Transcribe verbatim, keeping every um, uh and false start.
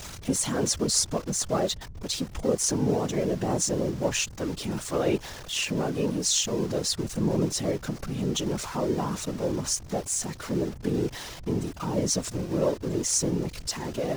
His hands were spotless white, but he poured some water in a basin and washed them carefully, shrugging his shoulders with a momentary comprehension of how laughable must that sacrament be in the eyes of the worldly Sim MacTaggart.